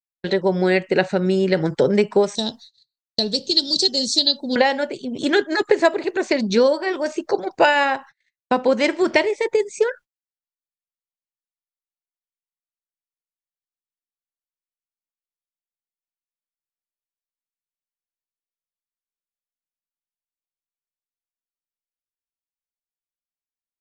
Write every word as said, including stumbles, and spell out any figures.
el riesgo de muerte, la familia, un montón de cosas. Tal vez tienes mucha tensión acumulada, ¿no te- y, y no, no has pensado, por ejemplo, hacer yoga, algo así como para poder botar esa tensión.